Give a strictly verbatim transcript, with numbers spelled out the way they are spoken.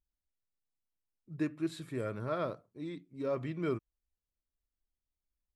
Depresif yani. Ha, iyi. Ya bilmiyorum.